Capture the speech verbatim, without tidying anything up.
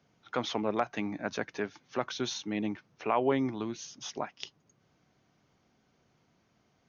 It comes from the Latin adjective fluxus, meaning flowing, loose, slack.